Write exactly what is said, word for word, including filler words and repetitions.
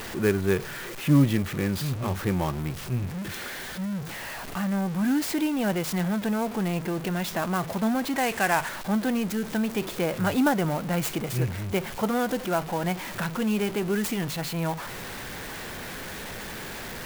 there is a huge influence of him on me. あのブルース・リーにはですね本当に多くの影響を受けました。まあ、子供時代から本当にずっと見てきて、まあ、今でも大好きです。で子供の時はこうね額に入れてブルース・リーの写真を